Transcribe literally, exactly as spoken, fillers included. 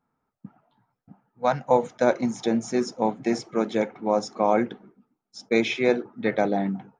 One of the instances of this project was called Spatial Dataland.